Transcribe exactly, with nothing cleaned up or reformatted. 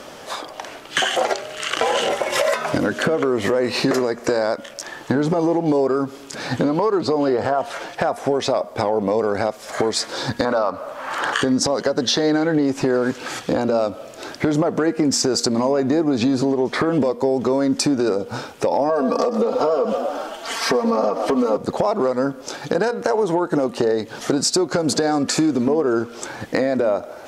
And our cover is right here like that. Here's my little motor, and the motor is only a half half horsepower motor, half horse, and uh, then it's got the chain underneath here, and uh, here's my braking system. And all I did was use a little turnbuckle going to the the arm of the hub from uh, from the, the quad runner, and that, that was working okay. But it still comes down to the motor, and uh,